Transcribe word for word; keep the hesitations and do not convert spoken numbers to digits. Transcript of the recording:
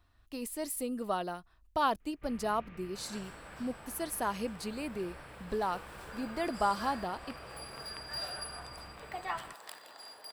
ਕੇਸਰ ਸਿੰਘ ਵਾਲਾ ਭਾਰਤੀ ਪੰਜਾਬ ਦੇ ਸ਼੍ਰੀ ਮੁਕਤਸਰ ਸਾਹਿਬ ਜ਼ਿਲ੍ਹੇ ਦੇ ਬਲਾਕ ਗਿੱਦੜਬਾਹਾ ਦਾ ਇੱਕ